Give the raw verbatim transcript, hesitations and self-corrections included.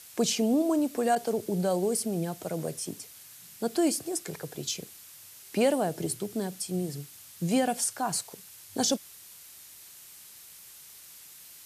Почему манипулятору удалось меня поработить? На то есть несколько причин. Первое – преступный оптимизм. Вера в сказку. Наша